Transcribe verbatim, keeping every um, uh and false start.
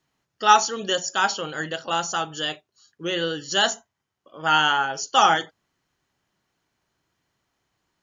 classroom discussion or the class subject will just uh, start